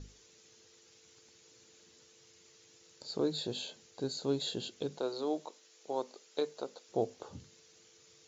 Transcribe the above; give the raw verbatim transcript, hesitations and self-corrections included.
Слышишь, ты слышишь этот звук, вот этот поп?